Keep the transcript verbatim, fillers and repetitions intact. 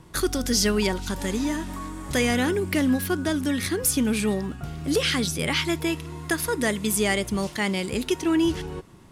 خطوط الجوية القطرية، طيرانك المفضل ذو الخمس نجوم. لحجز رحلتك تفضل بزيارة موقعنا الإلكتروني